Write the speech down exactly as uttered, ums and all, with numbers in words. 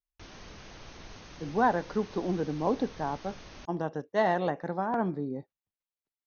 De boarre krûpte ûnder de motorkape omdat it dêr lekker waarm wie.